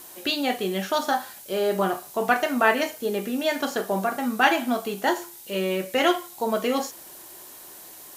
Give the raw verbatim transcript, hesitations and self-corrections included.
piña, tiene rosa, eh, bueno, comparten varias, tiene pimiento, se comparten varias notitas, eh, pero como te digo,